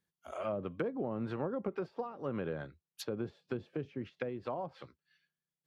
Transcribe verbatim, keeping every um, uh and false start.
uh, the big ones, and we're going to put the slot limit in. So this, this fishery stays awesome.